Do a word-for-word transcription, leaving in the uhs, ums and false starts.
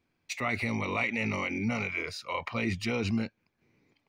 strike him with lightning or none of this, or place judgment